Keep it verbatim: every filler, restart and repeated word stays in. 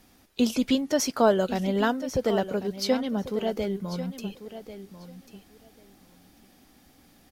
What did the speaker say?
Il dipinto si colloca nell'ambito della produzione matura del Monti.